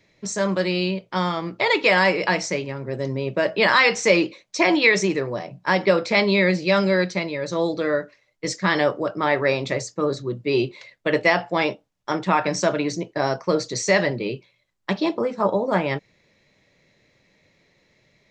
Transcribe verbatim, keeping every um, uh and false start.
somebody, um, and again, I, I say younger than me, but you know, I would say ten years either way. I'd go ten years younger, ten years older is kind of what my range, I suppose, would be. But at that point, I'm talking somebody who's uh, close to seventy. I can't believe how old I am.